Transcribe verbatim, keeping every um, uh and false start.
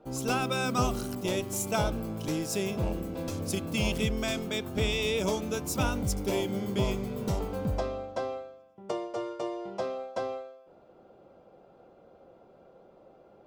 Das Leben macht jetzt endlich Sinn, seit ich im M B P hundertzwanzig drin bin.